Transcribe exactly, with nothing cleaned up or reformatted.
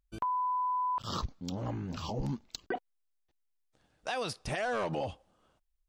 That was terrible.